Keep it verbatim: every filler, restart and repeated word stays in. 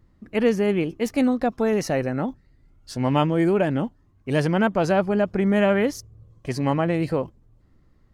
eres débil, es que nunca puedes, Aira, ¿no? Su mamá muy dura, ¿no? Y la semana pasada fue la primera vez que su mamá le dijo,